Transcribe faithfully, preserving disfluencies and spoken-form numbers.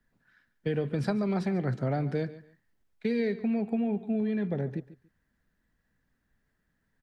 Pero pensando más en el restaurante, ¿qué, cómo, cómo, cómo viene para ti?